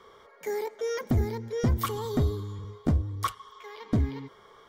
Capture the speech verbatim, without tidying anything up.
Good up in my, good up in my face.